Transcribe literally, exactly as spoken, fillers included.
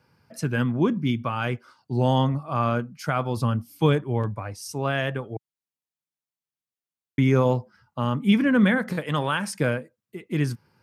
to them would be by long uh, travels on foot or by sled or wheel. Um, even in America, in Alaska, it, it is